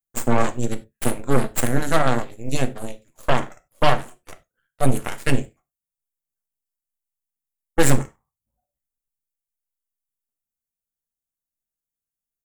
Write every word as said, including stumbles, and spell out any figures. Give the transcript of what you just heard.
说你的整个直上零件都已经换了换了，但你还是拧。为什么？